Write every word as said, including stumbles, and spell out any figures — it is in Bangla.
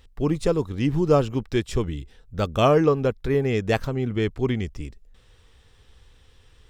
পরিচালক ঋভু দাশগুপ্তের ছবি ‘দ্য গার্ল অন দ্য ট্রেনে’ দেখা মিলবে পরিণীতির